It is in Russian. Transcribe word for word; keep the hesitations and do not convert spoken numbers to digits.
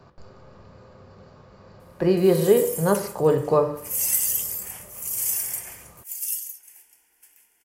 привяжи насколько